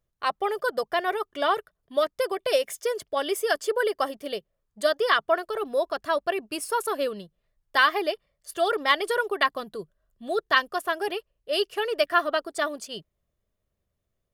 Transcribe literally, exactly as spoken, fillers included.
ଆପଣଙ୍କ ଦୋକାନର କ୍ଲର୍କ ମତେ ଗୋଟେ ଏକ୍ସଚେଞ୍ଜ୍ ପଲିସି ଅଛି ବୋଲି କହିଥିଲେ । ଯଦି ଆପଣଙ୍କର ମୋ' କଥା ଉପରେ ବିଶ୍ଵାସ ହେଉନି, ତା'ହେଲେ ଷ୍ଟୋର୍ ମ୍ୟାନେଜରଙ୍କୁ ଡାକନ୍ତୁ । ମୁଁ ତାଙ୍କ ସାଙ୍ଗରେ ଏଇକ୍ଷଣି ଦେଖା ହବାକୁ ଚାହୁଁଛି ।